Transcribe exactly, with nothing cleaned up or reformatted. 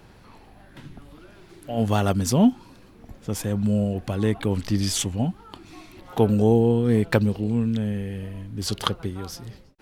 On va à la maison. Ça, c'est un mot au palais qu'on utilise souvent. Congo et Cameroun et les autres pays aussi.